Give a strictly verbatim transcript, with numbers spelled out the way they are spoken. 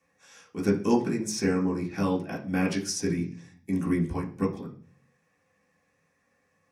with an opening ceremony held at Magic City in Greenpoint, Brooklyn.